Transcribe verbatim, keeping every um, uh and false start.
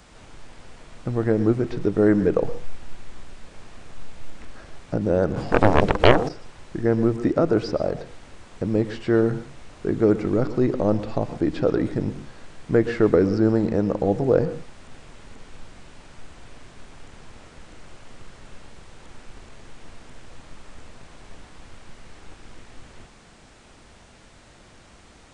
And we're going to move it to the very middle. And then you're going to move the other side and make sure they go directly on top of each other. You can make sure by zooming in all the way.